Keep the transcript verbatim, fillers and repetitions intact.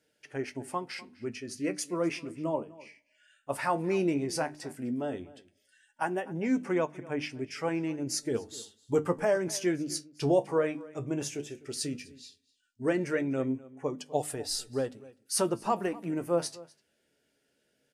educational function, which is the exploration of knowledge, of how meaning is actively made, and that new preoccupation with training and skills. We're preparing students to operate administrative procedures, rendering them, quote, office ready. So the public university